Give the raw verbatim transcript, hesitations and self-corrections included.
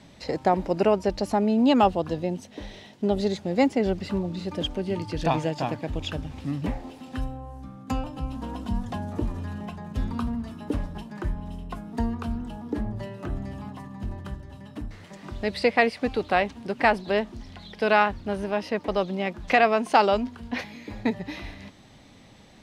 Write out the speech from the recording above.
Tam po drodze czasami nie ma wody, więc no wzięliśmy więcej, żebyśmy mogli się też podzielić, jeżeli tak, zajdzie tak. taka potrzeba. Mhm. No i przyjechaliśmy tutaj, do Kasby, która nazywa się podobnie jak Karawan Salon.